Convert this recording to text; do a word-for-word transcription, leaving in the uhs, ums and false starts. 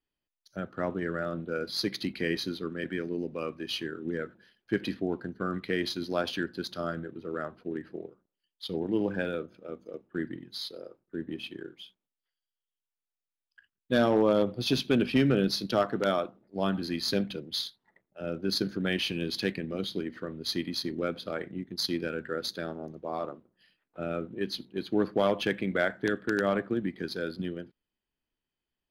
uh, probably around uh, sixty cases or maybe a little above this year. We have fifty-four confirmed cases. Last year at this time it was around forty-four. So we're a little ahead of, of, of previous, uh, previous years. Now uh, let's just spend a few minutes and talk about Lyme disease symptoms. Uh, this information is taken mostly from the C D C website. You can see that address down on the bottom. Uh, it's, it's worthwhile checking back there periodically because as new information